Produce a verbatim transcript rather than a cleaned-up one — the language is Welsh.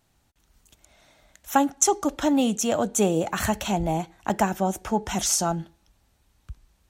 Faint o gwpaneidiau o de a chacennau a gafodd pob person?